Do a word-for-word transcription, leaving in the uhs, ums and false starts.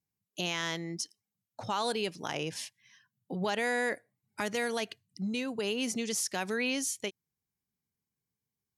and quality of life, what are, are there like new ways, new discoveries that